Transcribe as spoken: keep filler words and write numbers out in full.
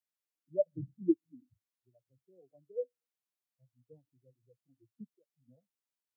Il y a de tous les types, de la chasseur au vingt-deux, quand ils ont ces réalisations de toute pertinence,